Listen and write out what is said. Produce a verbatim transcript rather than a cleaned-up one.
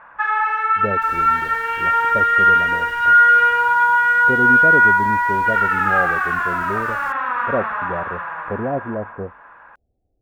Deathwing, l'aspetto della morte. Per evitare che venisse usato di nuovo contro di loro, Hrothgar, Coriaslas